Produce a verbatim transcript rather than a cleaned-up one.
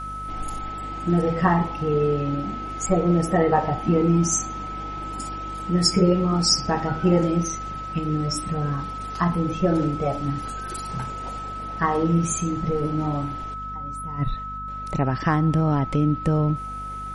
No dejar que, si alguno está de vacaciones, nos creemos vacaciones en nuestra atención interna. Ahí siempre uno ha de estar trabajando, atento,